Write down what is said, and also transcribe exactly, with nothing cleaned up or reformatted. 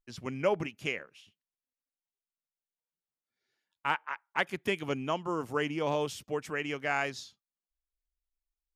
is when nobody cares. I, I, I could think of a number of radio hosts, sports radio guys,